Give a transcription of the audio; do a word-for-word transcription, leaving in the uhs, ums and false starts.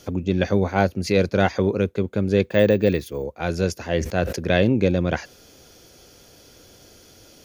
أجل حوحات مسير تراح وركب كم زي كايدا جلسوا عززت حيلتات تجراين جل مرح